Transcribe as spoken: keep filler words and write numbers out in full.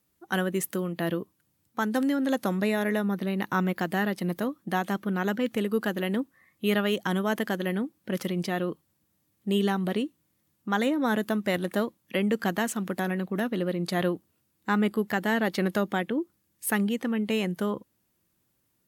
అనువదిస్తూ ఉంటారు. పంతొమ్మిది వందల తొంభై ఆరులో మొదలైన ఆమె కథా రచనతో దాదాపు నలభై తెలుగు కథలను, ఇరవై అనువాద కథలను ప్రచురించారు. నీలాంబరి, మలయ మారుతం పేర్లతో రెండు కథా సంపుటాలను కూడా వెలువరించారు. ఆమెకు కథా రచనతో పాటు సంగీతం అంటే ఎంతో